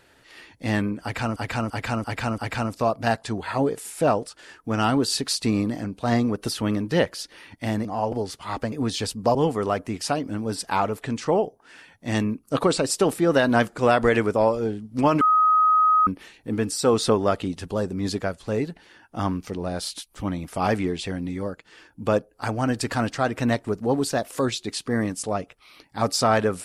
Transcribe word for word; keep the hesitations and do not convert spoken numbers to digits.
And I kind of, I kind of, I kind of, I kind of, I kind of thought back to how it felt when I was sixteen and playing with the Swingin' Dicks, and all was popping. It was just bubble over, like the excitement was out of control. And of course, I still feel that, and I've collaborated with all uh, wonderful and, and been so, so lucky to play the music I've played um, for the last twenty-five years here in New York. But I wanted to kind of try to connect with what was that first experience like outside of